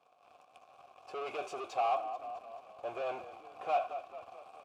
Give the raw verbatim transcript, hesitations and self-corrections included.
till we get to the top, and then cut.